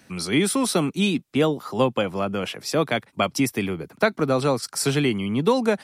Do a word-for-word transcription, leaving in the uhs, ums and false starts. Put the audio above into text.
за Иисусом и пел, хлопая в ладоши. Все, как баптисты любят. Так продолжалось, к сожалению, недолго.